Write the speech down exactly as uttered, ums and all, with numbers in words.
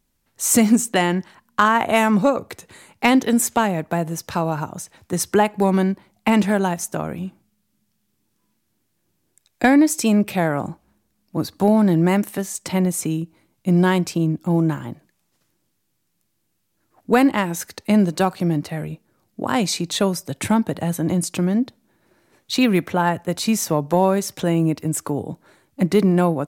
Since then, I am hooked and inspired by this powerhouse, this Black woman and her life story. Ernestine Carroll was born in Memphis, Tennessee in nineteen oh nine. When asked in the documentary why she chose the trumpet as an instrument, she replied that she saw boys playing it in school and didn't know what